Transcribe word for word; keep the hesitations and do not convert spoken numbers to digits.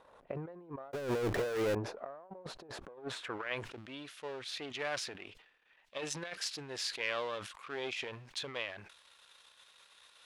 and many modern apiarians are almost disposed to rank the bee for sagacity as next in the scale of creation to man.